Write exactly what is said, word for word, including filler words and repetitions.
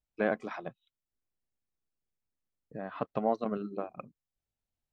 تلاقي أكل حلال. يعني حتى معظم ال...